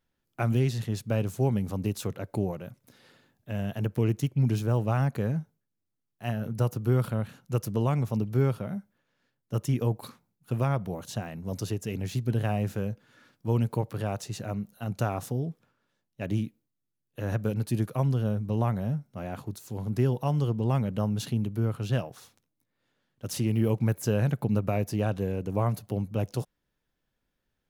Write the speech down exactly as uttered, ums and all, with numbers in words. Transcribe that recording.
aanwezig is bij de vorming van dit soort akkoorden. Uh, en de politiek moet dus wel waken uh, dat de burger, dat de belangen van de burger, dat die ook gewaarborgd zijn. Want er zitten energiebedrijven, woningcorporaties aan, aan tafel. Ja, die uh, hebben natuurlijk andere belangen. Nou ja, goed, voor een deel andere belangen dan misschien de burger zelf. Dat zie je nu ook met, uh, er komt naar buiten, ja, de, de warmtepomp blijkt toch